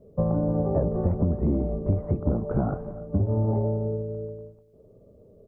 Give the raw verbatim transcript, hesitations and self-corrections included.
Entdecken Sie die Signum Class.